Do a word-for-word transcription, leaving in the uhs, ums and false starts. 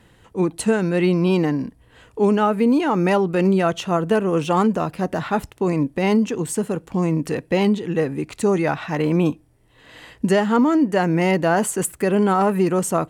و تمرین نینن و ناوینیا ملبن یا چارده روژان داکت هفت پوینت پنج و صفر پوینت پنج لویکتوریا حریمی. ده همان دمه ده سستگرنا ویروسا